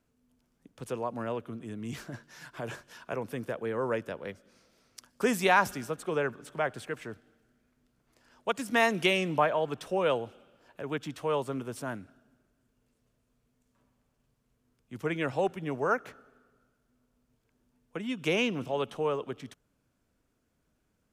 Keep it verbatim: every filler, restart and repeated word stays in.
He puts it a lot more eloquently than me. I don't think that way or write that way. Ecclesiastes, let's go there. Let's go back to Scripture. What does man gain by all the toil at which he toils under the sun? You putting your hope in your work? What do you gain with all the toil at which you toil?